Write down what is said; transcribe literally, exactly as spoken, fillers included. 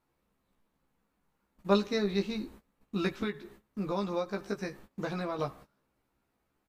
बल्कि यही लिक्विड गोंद हुआ करते थे, बहने वाला।